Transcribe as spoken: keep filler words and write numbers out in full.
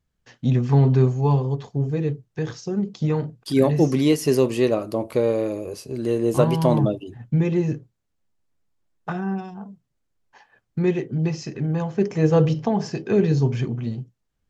Ils vont devoir retrouver les personnes qui ont qui ont laissé... oublié ces objets-là, donc euh, les, les habitants de Ah, ma ville. mais les... Ah, mais, les- mais, c'est- mais en fait, les habitants, c'est eux les objets oubliés.